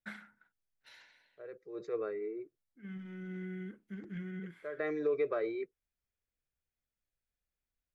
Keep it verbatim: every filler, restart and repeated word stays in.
अरे पूछो भाई। हम्म, हम्म, हम्म। कितना टाइम लोगे भाई?